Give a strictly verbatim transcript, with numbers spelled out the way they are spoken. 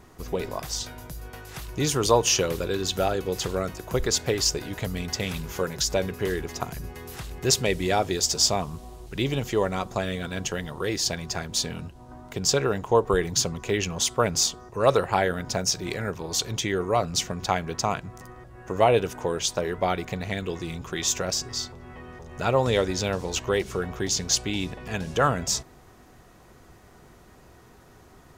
with weight loss. These results show that it is valuable to run at the quickest pace that you can maintain for an extended period of time. This may be obvious to some, but even if you are not planning on entering a race anytime soon, consider incorporating some occasional sprints or other higher intensity intervals into your runs from time to time, provided of course that your body can handle the increased stresses. Not only are these intervals great for increasing speed and endurance,